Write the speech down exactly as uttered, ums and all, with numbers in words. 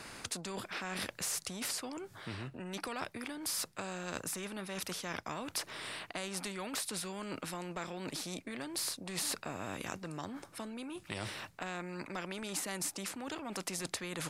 door haar stiefzoon, mm-hmm. Nicola Ullens, uh, zevenenvijftig jaar oud. Hij is de jongste zoon van baron Guy Ullens, dus uh, ja, de man van Mimi. Ja. Um, maar Mimi is zijn stiefmoeder, want het is de tweede